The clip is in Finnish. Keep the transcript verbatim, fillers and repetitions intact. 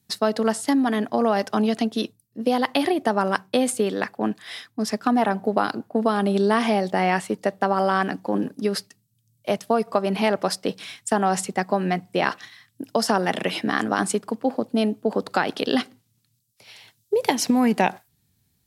voi tulla semmoinen olo, että on jotenkin vielä eri tavalla esillä, kun, kun se kameran kuva, kuvaa niin läheltä ja sitten tavallaan kun just et voi kovin helposti sanoa sitä kommenttia osalle ryhmään, vaan sitten kun puhut, niin puhut kaikille. Mitäs muita